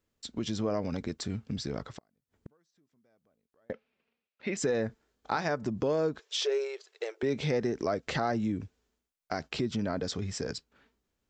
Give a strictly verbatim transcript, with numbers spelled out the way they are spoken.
which is what I want to get to. Let me see if I can find it. Verse two from Bad Bunny, right? He said, I have the bug, shaved, and big-headed like Caillou. I kid you not, that's what he says.